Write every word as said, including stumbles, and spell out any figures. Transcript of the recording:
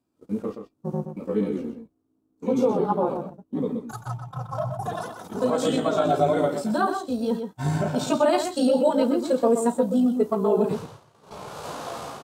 很хорошо. Направление движения. Нічого набору. Ваші є бажання занурюватися? Так, ще є. І щоб решті його не вичерпалися, ходімте, панове.